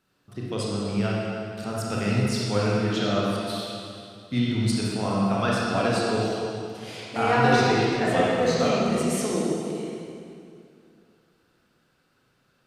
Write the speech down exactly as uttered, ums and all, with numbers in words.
Was man mehr Transparenz, Steuerwirtschaft, Bildungsreform, damals war das doch ja, das stimmt, also das stimmt, das ist so.